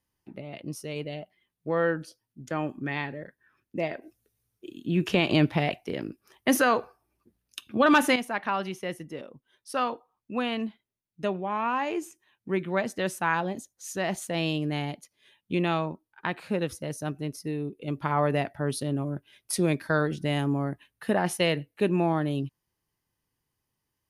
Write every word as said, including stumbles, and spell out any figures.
that and say that words don't matter, that you can't impact them. And so what am I saying psychology says to do? So when the wise regrets their silence, saying that, you know, I could have said something to empower that person or to encourage them, or could I said good morning,